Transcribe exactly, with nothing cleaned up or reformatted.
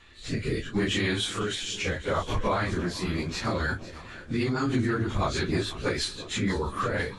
Ticket, which is first checked up by the receiving teller. The amount of your deposit is placed to your credit.